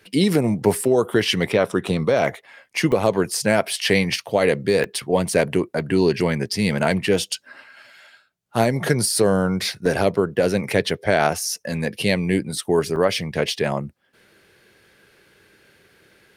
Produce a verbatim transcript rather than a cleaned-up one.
Even before Christian McCaffrey came back, Chuba Hubbard's snaps changed quite a bit once Abdu- Abdullah joined the team. And I'm just, I'm concerned that Hubbard doesn't catch a pass and that Cam Newton scores the rushing touchdown.